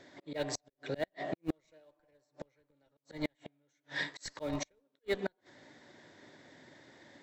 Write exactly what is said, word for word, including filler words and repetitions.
jak zwykle, mimo że okres Bożego Narodzenia się już skończył, to jednak